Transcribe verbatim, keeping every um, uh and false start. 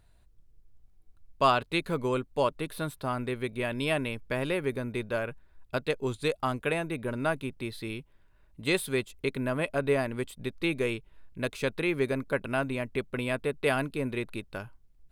ਭਾਰਤੀ ਖਗੋਲ ਭੌਤਿਕ ਸੰਸਥਾਨ ਦੇ ਵਿਗਿਆਨੀਆਂ ਨੇ ਪਹਿਲੇ ਵਿਘਨ ਦੀ ਦਰ ਅਤੇ ਉਸਦੇ ਅੰਕੜਿਆਂ ਦੀ ਗਣਨਾ ਕੀਤੀ ਸੀ, ਜਿਸ ਵਿੱਚ ਇੱਕ ਨਵੇਂ ਅਧਿਐਨ ਵਿੱਚ ਦਿੱਤੀ ਗਈ ਨਕਸ਼ੱਤਰੀ ਵਿਘਨ ਘਟਨਾ ਦੀਆਂ ਟਿੱਪਣੀਆਂ ਤੇ ਧਿਆਨ ਕੇਂਦ੍ਰਿਤ ਕੀਤਾ।